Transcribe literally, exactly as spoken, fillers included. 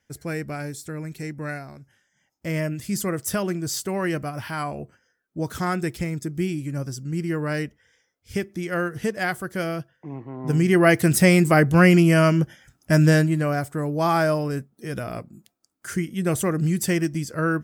is played by Sterling K. Brown. And he's sort of telling the story about how Wakanda came to be. You know, this meteorite hit the earth, hit Africa. Mm-hmm. The meteorite contained vibranium. And then, you know, after a while, it, it uh, cre- you know, sort of mutated these herbs